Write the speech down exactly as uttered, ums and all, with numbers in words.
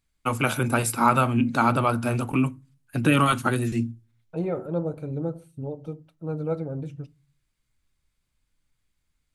لو في الاخر انت عايز تقعدها من تقعدها بعد التعليم ده كله. انت ايه رايك في حاجه زي دي؟ ايوه، انا بكلمك في نقطه. انا دلوقتي ما عنديش